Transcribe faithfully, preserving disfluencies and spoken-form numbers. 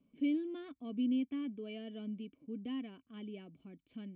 फिल्ममा अभिनेता द्वय रणदीप हुड्डा र आलिया भट्ट छन्।